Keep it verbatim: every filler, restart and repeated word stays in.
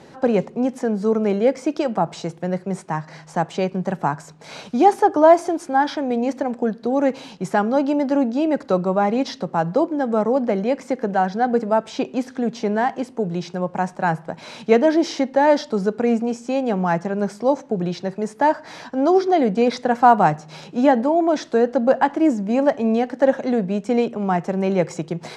Запрет нецензурной лексики в общественных местах, сообщает Интерфакс. Я согласен с нашим министром культуры и со многими другими, кто говорит, что подобного рода лексика должна быть вообще исключена из публичного пространства. Я даже считаю, что за произнесение матерных слов в публичных местах нужно людей штрафовать. И я думаю, что это бы отрезвило некоторых любителей матерной лексики.